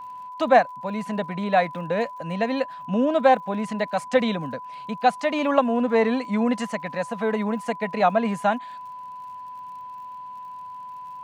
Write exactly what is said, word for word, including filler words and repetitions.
പത്തു പേർ പോലീസിന്റെ പിടിയിലായിട്ടുണ്ട്. നിലവിൽ മൂന്ന് പേർ പോലീസിന്റെ കസ്റ്റഡിയിലുമുണ്ട്. ഈ കസ്റ്റഡിയിലുള്ള മൂന്ന് പേരിൽ യൂണിറ്റ് സെക്രട്ടറി എസ് എഫ് ഐയുടെ യൂണിറ്റ് സെക്രട്ടറി അമൽ ഹിസാൻ,